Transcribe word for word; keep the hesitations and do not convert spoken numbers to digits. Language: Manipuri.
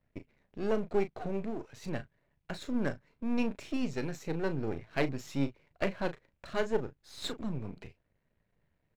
ꯂꯝꯀꯣꯏ ꯈꯣꯡꯕꯨ ꯑꯁꯤꯅ ꯑꯁꯨꯝꯅ ꯅꯤꯡꯊꯤꯖꯅ ꯁꯦꯝꯂꯝꯂꯣꯏ ꯍꯥꯏꯕꯁꯤ ꯑꯩꯍꯥꯛ ꯊꯥꯖꯕ ꯁꯨꯛꯉꯝ ꯉꯝꯗꯦ꯫